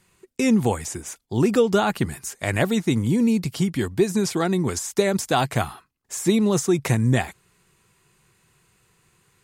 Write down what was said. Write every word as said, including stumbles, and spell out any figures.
Invoices, legal documents, and everything you need to keep your business running with Stamps dot com. Seamlessly connect.